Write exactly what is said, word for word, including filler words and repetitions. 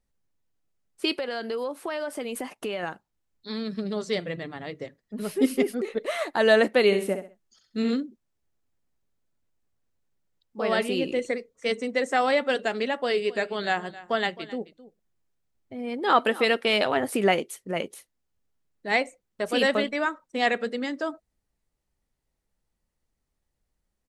Sí, pero donde hubo fuego, cenizas quedan. Mm, no siempre, mi hermana, ¿viste? No siempre. Hablo de la experiencia. Mm. O Bueno, alguien que sí. esté, cer- que esté interesado a ella, pero también la puede quitar con la, con la actitud. Eh, no, prefiero que, bueno, sí, la ex, la ex. ¿La ex? ¿Se fue Sí, de por, definitiva? ¿Sin arrepentimiento?